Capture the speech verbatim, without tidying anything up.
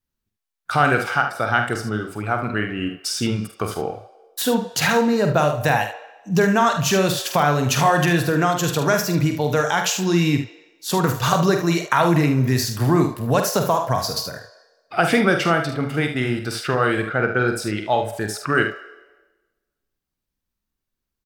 kind of hack the hackers move we haven't really seen before. So tell me about that. They're not just filing charges. They're not just arresting people. They're actually sort of publicly outing this group. What's the thought process there? I think they're trying to completely destroy the credibility of this group.